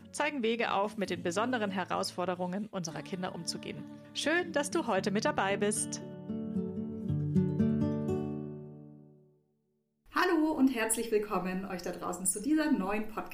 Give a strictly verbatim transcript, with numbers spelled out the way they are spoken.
zeigen Wege auf, mit den besonderen Herausforderungen unserer Kinder umzugehen. Schön, dass du heute mit dabei bist. Hallo und herzlich willkommen euch da draußen zu dieser neuen Podcast.